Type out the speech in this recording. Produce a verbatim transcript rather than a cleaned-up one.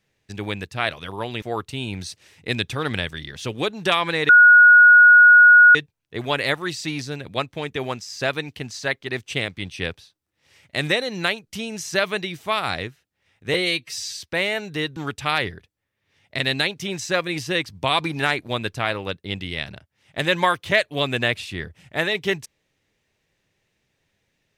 to win the title. There were only four teams in the tournament every year. So Wooden dominated. They won every season. At one point, they won seven consecutive championships. And then in nineteen seventy-five, they expanded and retired. And in nineteen seventy-six, Bobby Knight won the title at Indiana. And then Marquette won the next year. And then Kentucky